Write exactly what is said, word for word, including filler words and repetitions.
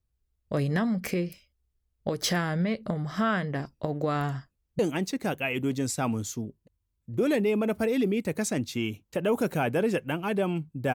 Oinamuke, Ochame Omuhanda Ogwa. In an cika ƙa'idojin samun su, dole ne manufar ilimi ta kasance ta ɗaukaka darajar ɗan adam da